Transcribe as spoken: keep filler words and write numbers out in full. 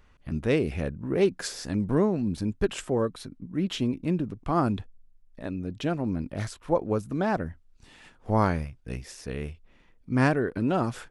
and they had rakes and brooms and pitchforks reaching into the pond. And the gentleman asked what was the matter. "Why," they say, "matter enough.